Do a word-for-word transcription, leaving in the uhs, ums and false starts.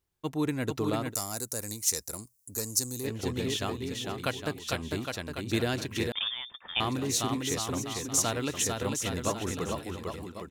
ബ്രഹ്മപൂരിനടുത്തുള്ള താരതരണി ക്ഷേത്രം, ഗഞ്ചമിലെ കട്ടക് ചണ്ഡി, ബിരാജ് ക്ഷേത്രം, സാമലേശ്വരി ക്ഷേത്രം, സരള ക്ഷേത്രം എന്നിവ ഉൾപ്പെടുന്നു.